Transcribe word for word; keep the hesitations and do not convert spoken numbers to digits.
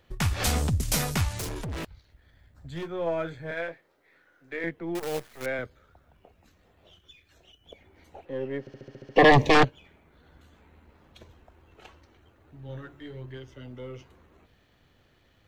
जी तो आज है day two of rap. Bonnet भी हो गए, फेंडर